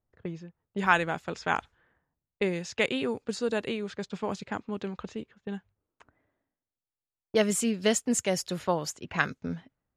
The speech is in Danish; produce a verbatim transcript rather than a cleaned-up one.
krise. De har det i hvert fald svært. Øh, skal E U, betyder det, at E U skal stå forrest i kampen mod demokrati, Christina? Jeg vil sige, at Vesten skal stå forrest i kampen.